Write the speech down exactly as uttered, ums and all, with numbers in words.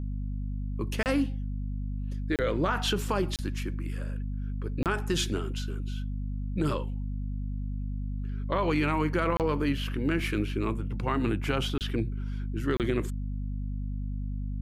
Okay? There are lots of fights that should be had, but not this nonsense. No. Oh, well, you know, we got all of these commissions. You know, the Department of Justice can, is really going to